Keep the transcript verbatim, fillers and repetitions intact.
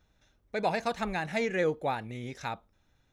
ไปบอกให้เขาทำงานให้เร็วกว่านี้ครับ